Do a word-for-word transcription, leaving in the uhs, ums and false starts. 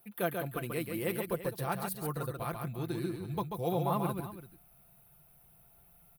Credit card கம்பெனிங்க ஏகப்பட்ட charges போடுறத பார்க்கும்போது ரொம்ப கோவமா வருது.